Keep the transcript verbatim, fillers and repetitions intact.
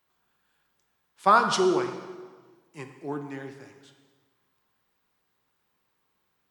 Find joy in ordinary things.